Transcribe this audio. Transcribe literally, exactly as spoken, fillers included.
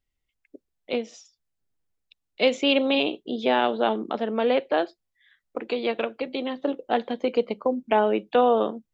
Es, es irme y ya, o sea, hacer maletas, porque ya creo que tiene hasta el, hasta el tiquete comprado y todo.